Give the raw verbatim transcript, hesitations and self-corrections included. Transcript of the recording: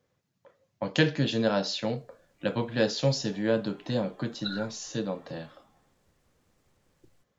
En quelques générations, la population s'est vue adopter un quotidien sédentaire.